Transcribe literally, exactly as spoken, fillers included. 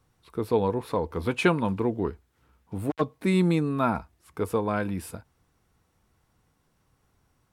— сказала русалка. — Зачем нам другой? — Вот именно, — сказала Алиса.